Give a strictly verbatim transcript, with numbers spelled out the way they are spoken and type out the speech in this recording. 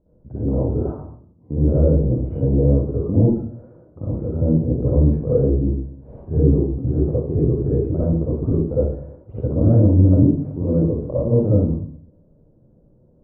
Nobla. Niezależnie od przemijających mód, konsekwentnie bronić poezji stylu Wysockiego, który, jeśli Państwo wkrótce przekonają, nie ma nic wspólnego z patosem,